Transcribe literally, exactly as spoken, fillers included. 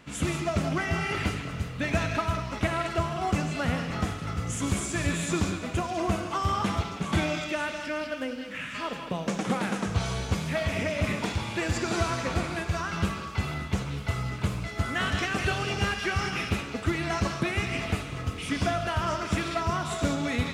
Sweet Lorraine, they got caught in Caledonia's land. Sioux City, Sioux, and told them all. Girls got drunk and they had a ball crying. Hey, hey, this good rockin' in the night. Now Caledonia got drunk, agreed like a pig. She fell down and she lost her wig.